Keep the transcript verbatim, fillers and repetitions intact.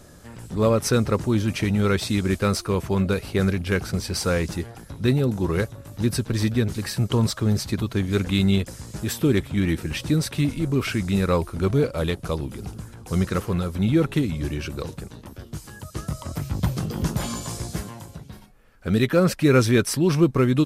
Глава Центра по изучению России британского фонда Henry Jackson Society Дэниел Гуре, вице-президент Лексингтонского института в Виргинии, историк Юрий Фельштинский и бывший генерал ка гэ бэ Олег Калугин. У микрофона в Нью-Йорке Юрий Жигалкин. Американские разведслужбы проведут